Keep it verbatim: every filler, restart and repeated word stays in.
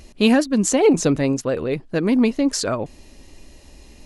He has been saying some things lately that made me think so.